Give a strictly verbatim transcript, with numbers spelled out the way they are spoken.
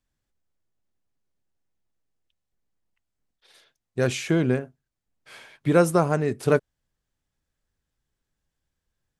Ya şöyle biraz da hani